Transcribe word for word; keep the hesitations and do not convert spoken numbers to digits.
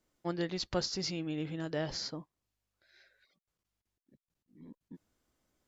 Ho delle risposte simili fino adesso.